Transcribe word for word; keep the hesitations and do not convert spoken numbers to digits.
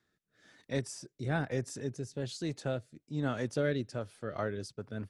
It's yeah, it's it's especially tough, you know, it's already tough for artists, but then